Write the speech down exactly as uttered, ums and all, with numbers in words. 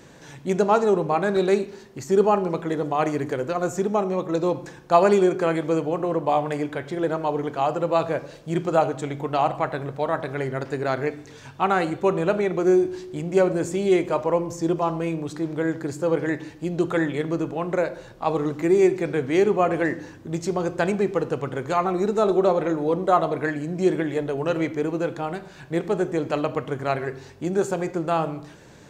இந்த மாதிரி ஒரு மனநிலை சிறுபான்மை மக்களிடம் மாறி இருக்கிறது. ஆனால் சிறுபான்மை மக்கள் ஏதோ கவலையில் இருக்கிறார்கள் என்பது போன்ற ஒரு பாவனையில் கட்சிகளிடம் அவர்களுக்கு ஆதரவாக இருப்பதாக சொல்லிக்கொண்டு ஆர்ப்பாட்டங்கள் போராட்டங்களை நடத்துகிறார்கள். ஆனால் இப்போ நிலைமை என்பது இந்தியாவின் இந்த சிஏக்கு அப்புறம் சிறுபான்மை முஸ்லீம்கள், கிறிஸ்தவர்கள், இந்துக்கள் என்பது போன்ற அவர்களுக்கு இடையே இருக்கின்ற வேறுபாடுகள் நிச்சயமாக தனிமைப்படுத்தப்பட்டிருக்கு. ஆனால் இருந்தாலும் கூட அவர்கள் ஒன்றானவர்கள், இந்தியர்கள் என்ற உணர்வை பெறுவதற்கான நிர்பந்தத்தில் தள்ளப்பட்டிருக்கிறார்கள். இந்த சமயத்தில் தான்